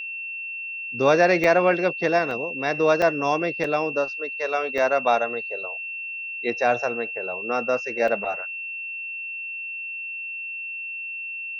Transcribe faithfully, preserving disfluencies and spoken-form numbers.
दो हज़ार ग्यारह वर्ल्ड कप खेला है ना वो। मैं दो हज़ार नौ में खेला हूँ, दस में खेला हूँ, ग्यारह बारह में खेला हूँ। ये चार साल में खेला हूँ, नौ दस ग्यारह बारह।